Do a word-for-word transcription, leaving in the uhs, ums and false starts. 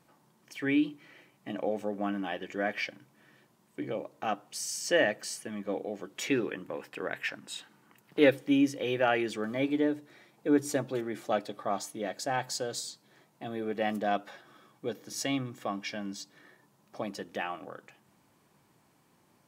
three, and over one in either direction. If we go up six, then we go over two in both directions. If these a values were negative, it would simply reflect across the x-axis, and we would end up with the same functions pointed downward.